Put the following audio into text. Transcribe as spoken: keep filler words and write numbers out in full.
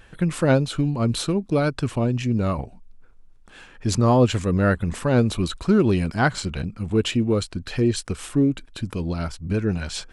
American friends whom I'm so glad to find you know. His knowledge of American friends was clearly an accident of which he was to taste the fruit to the last bitterness.